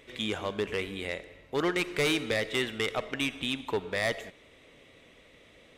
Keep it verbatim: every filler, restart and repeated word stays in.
की हामिल रही है। उन्होंने कई मैचेस में अपनी टीम को मैच